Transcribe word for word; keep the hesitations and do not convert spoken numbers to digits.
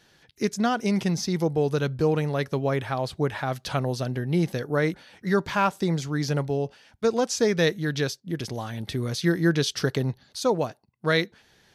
It's not inconceivable that a building like the White House would have tunnels underneath it, right? Your path seems reasonable, but let's say that you're just you're just lying to us. You're you're just tricking. So what, right?